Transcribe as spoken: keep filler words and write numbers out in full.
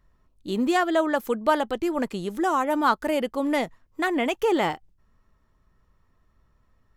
இந்தியாவுல உள்ள ஃபுட்பால பத்தி உனக்கு இவ்ளோ ஆழமா அக்கறை இருக்கும்னு நான் நினைக்கல.